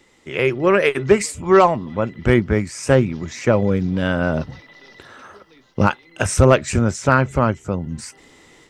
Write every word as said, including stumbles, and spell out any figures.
It, well, it, this run when B B C was showing uh, like a selection of sci-fi films